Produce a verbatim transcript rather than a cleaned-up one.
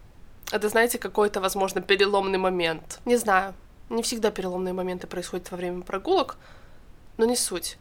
Это, знаете, какой-то, возможно, переломный момент. Не знаю, не всегда переломные моменты происходят во время прогулок, но не суть.